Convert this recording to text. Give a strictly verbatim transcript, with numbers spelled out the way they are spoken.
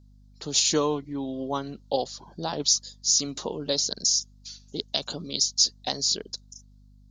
To show you one of life's simple lessons, the alchemist answered.